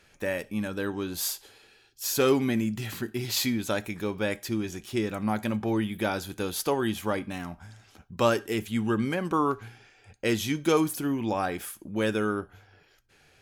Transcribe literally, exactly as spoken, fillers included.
that, you know, there was so many different issues I could go back to as a kid. I'm not going to bore you guys with those stories right now. But if you remember, as you go through life, whether